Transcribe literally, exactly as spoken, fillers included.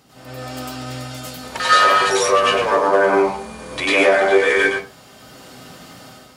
Self-destruction program deactivated.